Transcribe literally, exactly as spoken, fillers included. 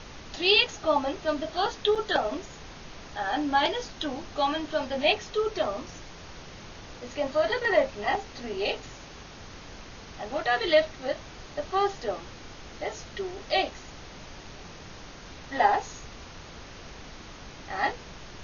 three x common from the first two terms and minus two common from the next two terms, this can further be written as three x. And what are we left with? The first term, that is two x plus, and